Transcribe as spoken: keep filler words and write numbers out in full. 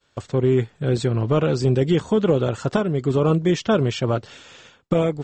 رفتار زیان‌آور زندگی خود را در خطر می‌گذارند بیشتر می‌شود. با